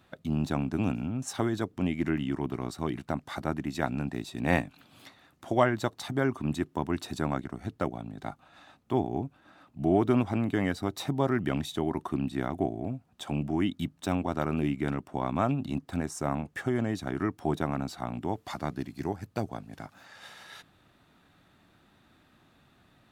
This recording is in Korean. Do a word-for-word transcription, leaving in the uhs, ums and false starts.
인정 등은 사회적 분위기를 이유로 들어서 일단 받아들이지 않는 대신에 포괄적 차별금지법을 제정하기로 했다고 합니다. 또 모든 환경에서 체벌을 명시적으로 금지하고 정부의 입장과 다른 의견을 포함한 인터넷상 표현의 자유를 보장하는 사항도 받아들이기로 했다고 합니다.